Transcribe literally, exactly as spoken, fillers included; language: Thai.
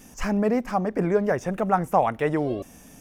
ฉันไม่ได้ทำให้เป็นเรื่องใหญ่ฉันกำลังสอนแกอยู่